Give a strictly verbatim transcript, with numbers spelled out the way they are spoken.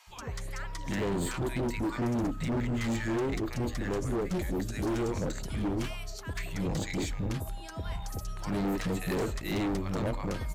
Il a souhaité découvrir début du jeu et quand il a vu la technique de défense, puis en sélection, pour les méthodes et voilà quoi.